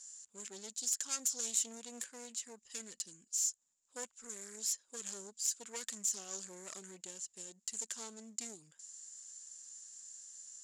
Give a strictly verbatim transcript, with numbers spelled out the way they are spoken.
What religious consolation would encourage her penitence? What prayers, what hopes would reconcile her on her deathbed to the common doom?